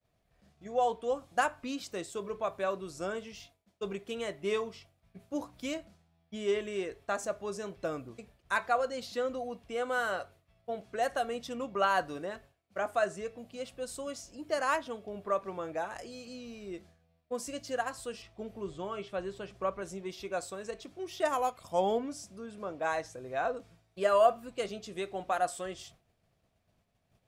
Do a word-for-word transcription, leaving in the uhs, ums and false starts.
E o autor dá pistas sobre o papel dos anjos, sobre quem é Deus e por que que ele está se aposentando. E acaba deixando o tema completamente nublado, né? Para fazer com que as pessoas interajam com o próprio mangá e, e consiga tirar suas conclusões, fazer suas próprias investigações. É tipo um Sherlock Holmes dos mangás, tá ligado? E é óbvio que a gente vê comparações